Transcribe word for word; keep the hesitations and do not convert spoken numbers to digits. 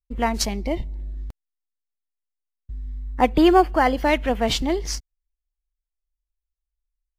Implant Center. A team of qualified professionals